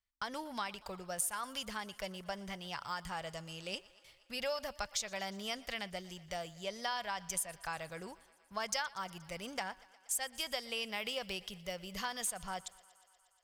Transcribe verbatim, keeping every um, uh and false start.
ಅನುವು ಮಾಡಿಕೊಡುವ ಸಾಂವಿಧಾನಿಕ ನಿಬಂಧನೆಯ ಆಧಾರದ ಮೇಲೆ ವಿರೋಧ ಪಕ್ಷಗಳ ನಿಯಂತ್ರಣದಲ್ಲಿದ್ದ ಎಲ್ಲಾ ರಾಜ್ಯ ಸರ್ಕಾರಗಳು ವಜಾ ಆಗಿದ್ದರಿಂದ ಸದ್ಯದಲ್ಲೇ ನಡೆಯಬೇಕಿದ್ದ ವಿಧಾನಸಭಾ